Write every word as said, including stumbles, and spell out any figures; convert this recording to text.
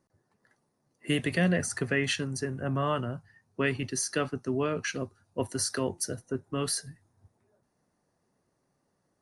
He began excavations in Amarna, where he discovered the workshop of the sculptor Thutmose.